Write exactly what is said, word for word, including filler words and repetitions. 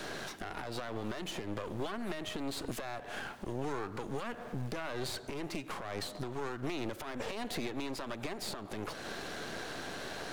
uh, as I will mention, but one mentions that word. But what does Antichrist, the word, mean? If I'm anti, it means I'm against something.